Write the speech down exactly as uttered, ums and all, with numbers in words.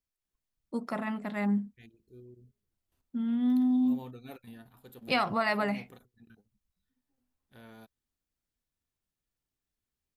Uh, keren keren. kayak gitu. Kalau Hmm. mau dengar nih ya, aku coba Yuk, boleh aku boleh. mau perkenalkan.